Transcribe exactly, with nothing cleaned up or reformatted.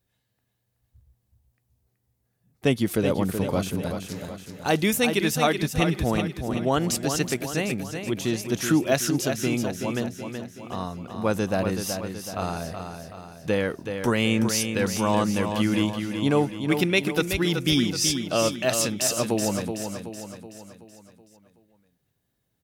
Thank you for that, wonderful, for that question, wonderful question. I do think I it do is think hard it to pinpoint, pinpoint one specific one thing, thing, which is the true essence of being a woman, um, whether that whether is, that is uh, their, their brains, brains, their brawn, their, their beauty. beauty. You know, you know, we can make it the three B's of essence of a woman.